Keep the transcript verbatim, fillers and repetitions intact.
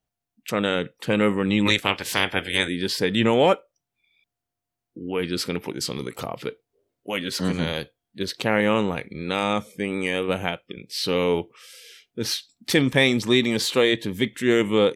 trying to turn over a new leaf after sandpaper again. They just said, you know what? We're just going to put this under the carpet. We're just going to mm-hmm. just carry on like nothing ever happened. So this Tim Paine's leading Australia to victory over